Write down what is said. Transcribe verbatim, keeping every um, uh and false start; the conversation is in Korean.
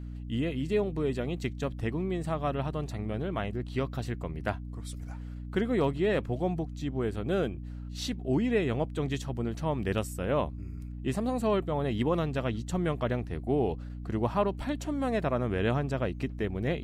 이에 이재용 부회장이 직접 대국민 사과를 하던 장면을 많이들 기억하실 겁니다. 그렇습니다. 그리고 여기에 보건복지부에서는 십오 일의 영업정지 처분을 처음 내렸어요. 음. 이 삼성서울병원에 입원 환자가 이천 명가량 되고 그리고 하루 팔천 명에 달하는 외래 환자가 있기 때문에